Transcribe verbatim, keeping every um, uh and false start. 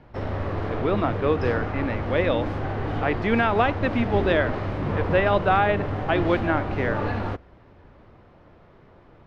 I will not go there in a whale. I do not like the people there. If they all died, I would not care.